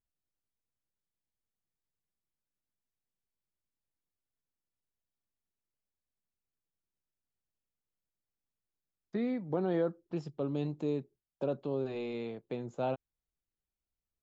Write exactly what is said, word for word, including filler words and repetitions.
Sí, bueno, yo principalmente trato de pensar